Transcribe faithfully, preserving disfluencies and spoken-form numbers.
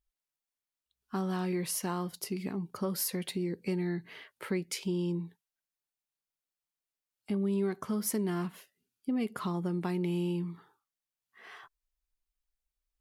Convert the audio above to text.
Allow yourself to come closer to your inner preteen. And when you are close enough, you may call them by name.